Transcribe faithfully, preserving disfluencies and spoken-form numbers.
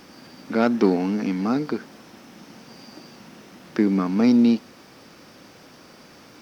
Gadon e manga. Từ mà mây ni